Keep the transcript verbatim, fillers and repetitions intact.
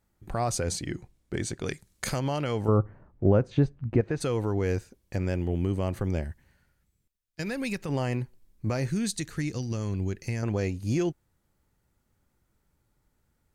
process you, basically. Come on over. Let's just get this over with, and then we'll move on from there. And then we get the line, by whose decree alone would Eanwë yield